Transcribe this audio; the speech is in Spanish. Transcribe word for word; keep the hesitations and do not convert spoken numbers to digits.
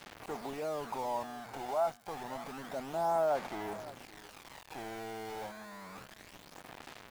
mucho cuidado con tu basto, que no te metan nada, que, que